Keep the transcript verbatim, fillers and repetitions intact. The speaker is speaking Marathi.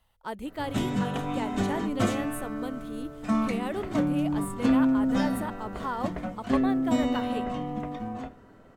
अधिकारी आणि त्यांच्या निर्णयांसंबंधी खेळाडूंमध्ये असलेला आदराचा अभाव अपमानकारक आहे.